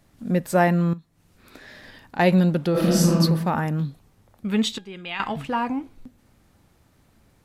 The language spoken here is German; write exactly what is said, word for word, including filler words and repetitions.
mit seinen eigenen Bedürfnissen zu vereinen. Wünschst du dir mehr Auflagen?